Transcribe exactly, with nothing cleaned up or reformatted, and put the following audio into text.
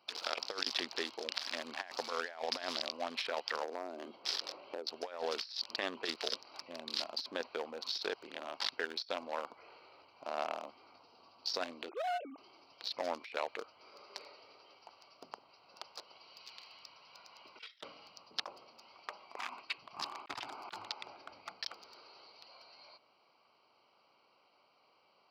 uh, thirty-two people in Hackleburg, Alabama, in one shelter alone, as well as ten people in uh, Smithville, Mississippi, in a very similar, uh, same storm shelter.